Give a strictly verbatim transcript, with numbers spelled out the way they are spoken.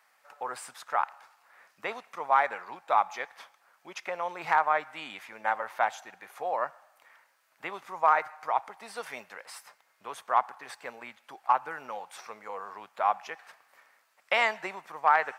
or a subscribe. They would provide a root object, which can only have I D if you never fetched it before. They would provide properties of interest. Those properties can lead to other nodes from your root object. And they would provide a